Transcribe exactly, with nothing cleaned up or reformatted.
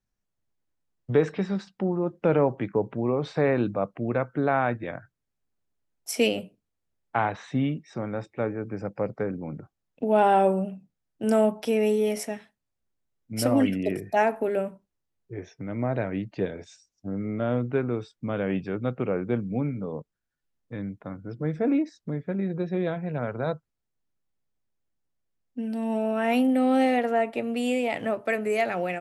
¿Ves que eso es puro trópico, puro selva, pura playa? Sí. Así son las playas de esa parte del mundo. Wow. No, qué belleza. Eso es No, un y eh, espectáculo. es una maravilla, es una de las maravillas naturales del mundo. Entonces, muy feliz, muy feliz de ese viaje, la verdad. No, ay, no, de verdad, qué envidia. No, pero envidia la buena.